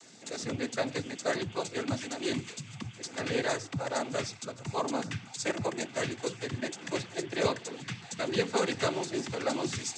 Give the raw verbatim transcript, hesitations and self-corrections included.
Las indechantes metálicos de almacenamiento, escaleras, barandas, plataformas, cercos metálicos perimétricos, entre otros. También fabricamos e instalamos sistemas